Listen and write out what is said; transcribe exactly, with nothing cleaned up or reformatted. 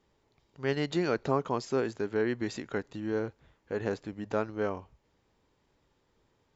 managing a Town Council is the very basic criteria and has to be done well